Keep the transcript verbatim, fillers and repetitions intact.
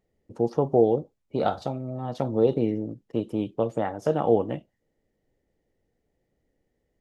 phố Phơ Bồ ấy, thì ở trong trong Huế thì thì thì có vẻ rất là ổn đấy.